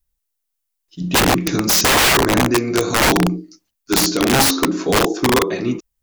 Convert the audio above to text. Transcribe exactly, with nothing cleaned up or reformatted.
He didn't consider mending the hole; the stones could fall through any time.